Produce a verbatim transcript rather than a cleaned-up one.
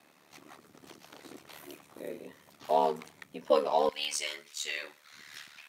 There you go. All you plug all these in to